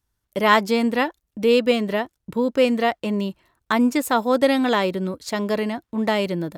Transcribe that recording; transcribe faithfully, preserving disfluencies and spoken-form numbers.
രാജേന്ദ്ര, ദേബേന്ദ്ര, ഭൂപേന്ദ്ര എന്നീ അഞ്ച് സഹോദരങ്ങളായിരുന്നു ശങ്കറിന് ഉണ്ടായിരുന്നത്.